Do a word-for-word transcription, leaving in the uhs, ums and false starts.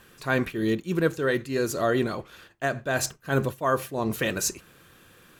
time period, even if their ideas are, you know, at best kind of a far-flung fantasy.